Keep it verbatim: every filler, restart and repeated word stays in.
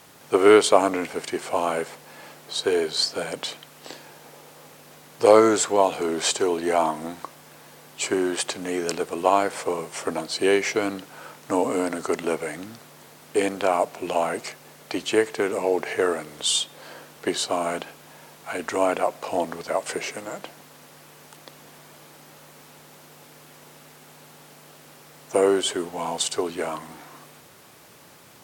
The verse one hundred fifty-five says that those while who are still young choose to neither live a life of renunciation nor earn a good living, end up like dejected old herons beside a dried up pond without fish in it. Those who while still young